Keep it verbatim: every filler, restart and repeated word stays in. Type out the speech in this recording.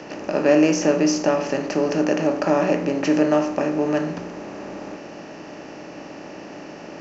A valet service staff then told her that her car had been driven off by a woman.